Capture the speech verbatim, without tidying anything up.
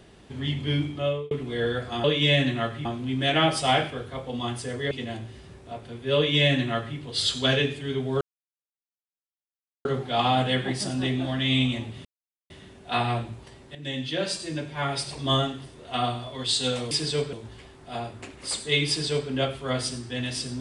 reboot mode where um, pavilion and our people, um, we met outside for a couple months every week in a, a pavilion, and our people sweated through the Word of God every Sunday morning. And um, and then just in the past month uh, or so, space has opened, uh, space has opened up for us in Venice, and